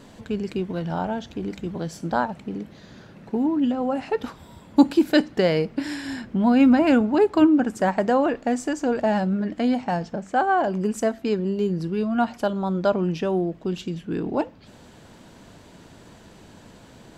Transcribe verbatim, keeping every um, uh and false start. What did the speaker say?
كاين اللي كيبغي الهراج، كاين اللي كيبغي الصداع، كاين كل واحد وكيفاش داير. المهم غير هو يكون مرتاح، هذا هو الاساس والاهم من اي حاجه. صا الجلسه فيه بالليل زويونه، حتى المنظر والجو وكلشي زويون.